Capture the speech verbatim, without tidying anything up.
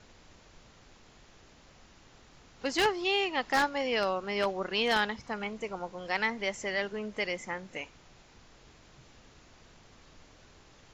Pues yo bien, acá medio, medio aburrida, honestamente, como con ganas de hacer algo interesante.